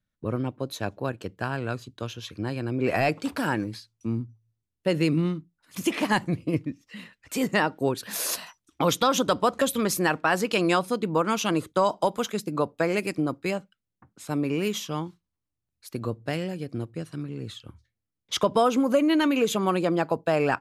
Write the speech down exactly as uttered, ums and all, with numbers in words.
Μπορώ να πω ότι σε ακούω αρκετά, αλλά όχι τόσο συχνά για να μην λέει. Ε, τι κάνεις, μ, παιδί μου, τι κάνεις, τι δεν ακούς. Ωστόσο, το podcast του με συναρπάζει και νιώθω ότι μπορώ να σου ανοιχτώ όπως και στην κοπέλα για την οποία θα μιλήσω. Στην κοπέλα για την οποία θα μιλήσω. Σκοπός μου δεν είναι να μιλήσω μόνο για μια κοπέλα,